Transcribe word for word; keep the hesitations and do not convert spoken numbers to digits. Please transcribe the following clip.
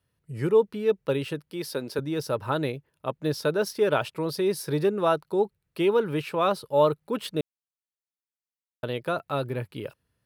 यूरोपीय परिषद की संसदीय सभा ने अपने सदस्य राष्ट्रों से सृजनवाद को केवल विश्वास और कुछ नहीं का आग्रह किया।